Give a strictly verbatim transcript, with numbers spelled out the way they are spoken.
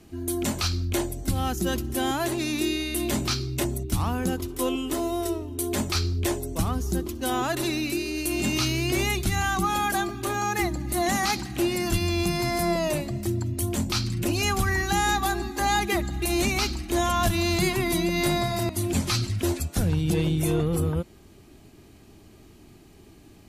பாசக்காரி ஆளக்கொல்லும் பாசக்காரி நீ உள்ள வந்த கெட்டிக்காரி ஐயையோ